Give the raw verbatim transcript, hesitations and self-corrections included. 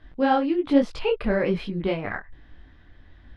Well, you just take her if you dare.